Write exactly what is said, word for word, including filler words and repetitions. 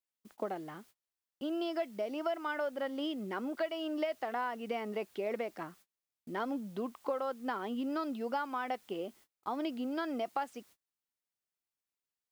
ಕೊಡಲ್ಲ. ಇನ್ನೀಗ ಡೆಲಿವರ್ ಮಾಡೋದ್ರಲ್ಲಿ ನಮ್ ಕಡೆಯಿಂದಲೇ ತಡ ಆಗಿದೆ ಅಂದ್ರೆ ಕೇಳ್ಬೇಕಾ? ನಮ್ಗ್ ದುಡ್ಡ್ ಕೊಡೋದ್ನ ಇನ್ನೊಂದ್ ಯುಗ ಮಾಡಕ್ಕೆ ಅವ್ನಿಗ್ ಇನ್ನೊಂದ್ ನೆಪ ಸಿಕ್